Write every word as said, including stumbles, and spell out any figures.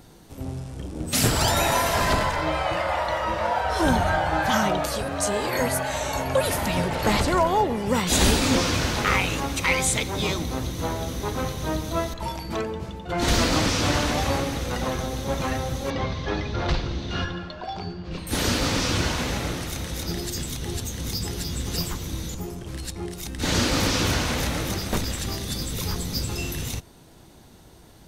Oh, thank you, dears. We feel better already. I'm cursing you.